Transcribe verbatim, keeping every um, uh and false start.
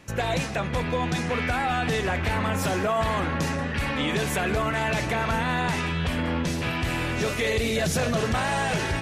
Y tampoco me importaba de la cama al salón y del salón a la cama. Yo quería ser normal.